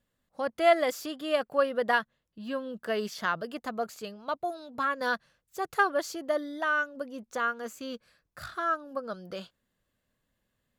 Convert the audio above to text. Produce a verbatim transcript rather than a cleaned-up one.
Hotel ꯑꯁꯤꯒꯤ ꯑꯀꯣꯏꯕꯗ ꯌꯨꯝ ꯀꯩ ꯁꯥꯕꯒꯤ ꯊꯕꯛꯁꯤꯡ ꯃꯄꯨꯡ ꯐꯥꯅ ꯆꯠꯊꯕꯁꯤꯗ ꯂꯥꯡꯕꯒꯤ ꯆꯥꯡ ꯑꯁꯤ ꯈꯥꯡꯕ ꯉꯝꯗꯦ꯫